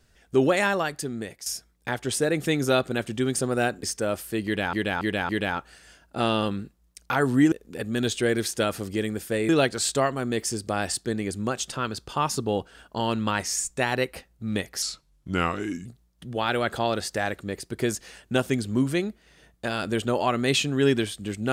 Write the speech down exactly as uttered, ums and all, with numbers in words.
The way I like to mix, after setting things up and after doing some of that stuff, figured out, figured out, figured out, figured out, um, I really, administrative stuff of getting the phase, I really like to start my mixes by spending as much time as possible on my static mix. Now, why do I call it a static mix? Because nothing's moving. Uh, there's no automation really. There's, there's nothing.